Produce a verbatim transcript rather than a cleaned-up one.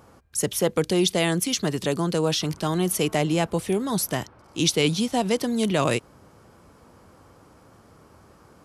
Sepse për të ishte e rëndësishme të tregonte Washingtonit se Italia po firmoste, ishte e gjitha vetëm një lojë.